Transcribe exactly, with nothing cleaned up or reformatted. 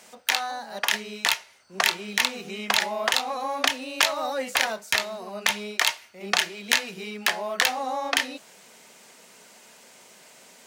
কাটি দিলিহি মৰমি ঐ চাচনি দিলিহি মৰমি